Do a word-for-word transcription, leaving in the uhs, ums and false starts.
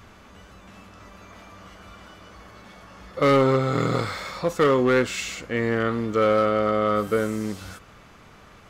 Uh, I'll throw a wish, and uh, then